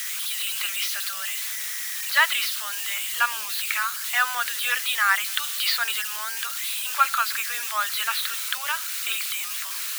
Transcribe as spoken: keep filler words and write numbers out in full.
chiede l'intervistatore. Jad risponde: la musica è un modo di ordinare tutti i suoni del mondo in qualcosa che coinvolge la struttura e il tempo.